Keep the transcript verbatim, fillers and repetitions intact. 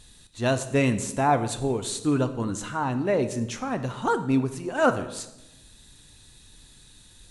Just then Styra's horse stood up on his hind legs and tried to hug me with the others.